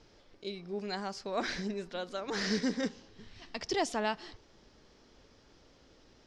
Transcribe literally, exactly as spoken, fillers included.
I główne hasło, nie zdradzam. A która sala